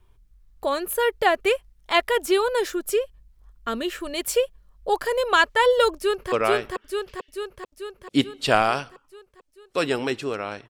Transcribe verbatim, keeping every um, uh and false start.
কন্সার্টটাতে একা যেও না সূচি। আমি শুনেছি ওখানে মাতাল লোকজন থাকে। อิจฉาก็ยังไม่ชั่วร้าย